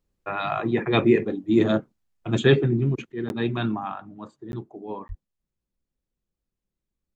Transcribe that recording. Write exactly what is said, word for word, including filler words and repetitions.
اي حاجه بيقبل بيها. انا شايف ان دي مشكله دايما مع الممثلين الكبار.